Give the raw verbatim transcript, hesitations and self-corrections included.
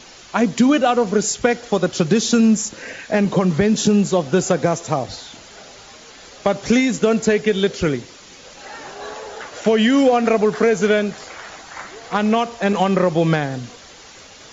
I do it out of respect for the traditions and conventions of this august house. But please don't take it literally. For you, Honorable President, are not an honorable man.